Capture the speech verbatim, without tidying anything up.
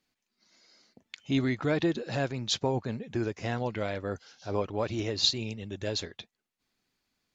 He regretted having spoken to the camel driver about what he has seen in the desert.